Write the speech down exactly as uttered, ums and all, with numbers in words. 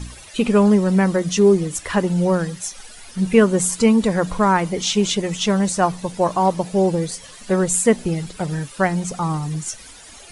She could only remember Julia's cutting words and feel the sting to her pride that she should have shown herself before all beholders the recipient of her friend's alms.